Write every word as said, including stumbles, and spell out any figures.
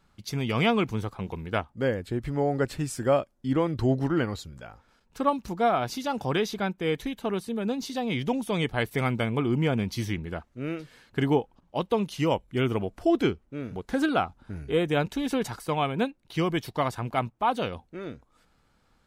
미치는 영향을 분석한 겁니다. 네, 제이피모건과 체이스가 이런 도구를 내놓습니다. 트럼프가 시장 거래 시간대에 트위터를 쓰면은 시장의 유동성이 발생한다는 걸 의미하는 지수입니다. 음. 그리고 어떤 기업, 예를 들어 뭐 포드, 음. 뭐 테슬라에 음. 대한 트윗을 작성하면은 기업의 주가가 잠깐 빠져요. 음.